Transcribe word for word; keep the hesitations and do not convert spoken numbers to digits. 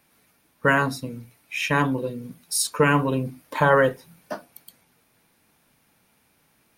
Prancing, shambling, scrambling parrot